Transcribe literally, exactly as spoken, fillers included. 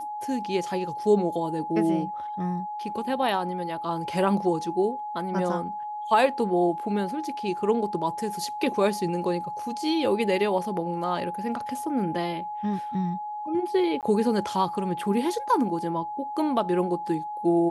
토스트기에 자기가 구워 먹어야 되고 그지? 응, 기껏 해봐야 아니면 약간 계란 구워주고 맞아. 아니면 과일도 뭐 보면 솔직히 그런 것도 마트에서 쉽게 구할 수 있는 거니까 굳이 여기 내려와서 먹나 이렇게 생각했었는데 응, 응. 현지 거기서는 다 그러면 조리해준다는 거지 막 볶음밥 이런 것도 있고